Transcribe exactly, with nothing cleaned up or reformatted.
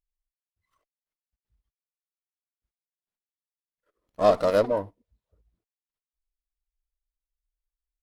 Ah, carrément.